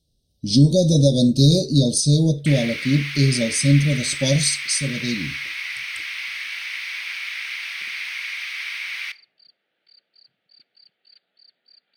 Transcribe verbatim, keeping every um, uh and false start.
Juga de davanter i el seu actual equip és el Centre d'Esports Sabadell.